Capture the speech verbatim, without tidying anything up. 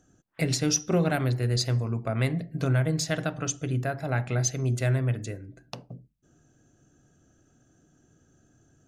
Els seus programes de desenvolupament donaren certa prosperitat a la classe mitjana emergent.